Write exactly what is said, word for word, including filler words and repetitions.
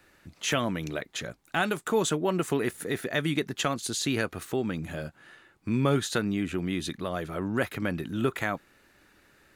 Charming lecture. And, of course, a wonderful, if, if ever you get the chance to see her performing her most unusual music live, I recommend it. Look out